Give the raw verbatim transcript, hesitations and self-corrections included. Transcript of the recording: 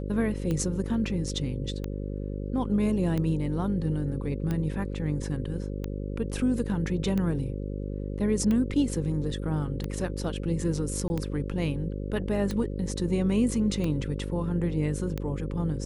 The very face of the country has changed. Not merely, I mean, in London and the great manufacturing centres, but through the country generally. There is no piece of English ground, except such places as Salisbury Plain, but bears witness to the amazing change which four hundred years has brought upon us.